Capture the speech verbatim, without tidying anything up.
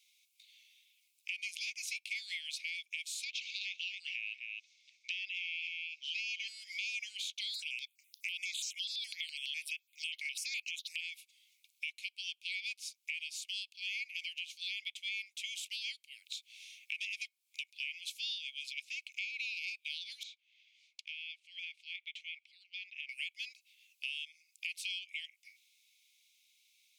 And these legacy carriers have, have such high overhead, then a leaner, meaner startup on these smaller airlines that, like I said, just have a couple of pilots and a small plane, and they're just flying between two small airports. And the, the, the plane was full. It was, I think, eighty-eight dollars uh, for that flight between Portland and Redmond. Um, and so you're...